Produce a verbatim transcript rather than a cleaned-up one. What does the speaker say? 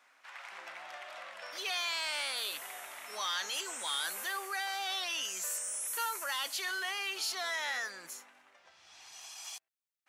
Yay! Wani won the race! Congratulations!